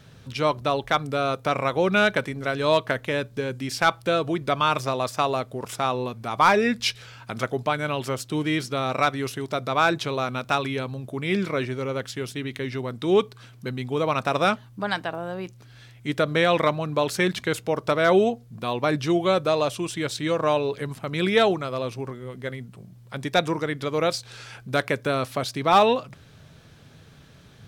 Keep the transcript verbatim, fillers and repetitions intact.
Joc del Camp de Tarragona, que tindrà lloc aquest dissabte vuit de març a la Sala Cursal de Valls. Ens acompanyen els estudis de Ràdio Ciutat de Valls la Natàlia Monconill, regidora d'Acció Cívica i Joventut. Benvinguda, bona tarda. Bona tarda, David. I també el Ramon Balcells, que és portaveu del Valljuga de l'associació Rol en Família, una de les organi... entitats organitzadores d'aquest festival.